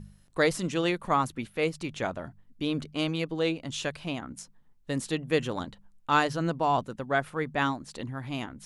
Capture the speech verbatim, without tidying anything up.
Grace and Julia Crosby faced each other, beamed amiably, and shook hands, then stood vigilant, eyes on the ball that the referee balanced in her hands.